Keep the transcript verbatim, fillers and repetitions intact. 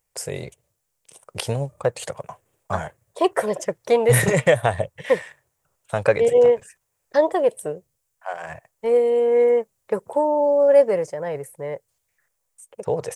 つい、昨日帰ってきたかな。はい。結構直近ですね。はい。さんかげついたんですよ。さんかげつはい。えー、旅行レベルじゃないですね。結構そうで